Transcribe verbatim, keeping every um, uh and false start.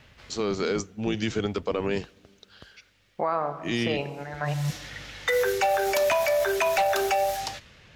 Eso es, es muy diferente para mí. Wow, y, sí, me imagino.